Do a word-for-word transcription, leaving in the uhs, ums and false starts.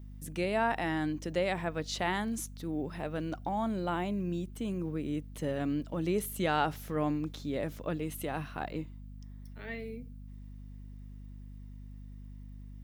It's Gea, and today I have a chance to have an online meeting with um, Olesya from Kiev. Olesya, hi. Hi.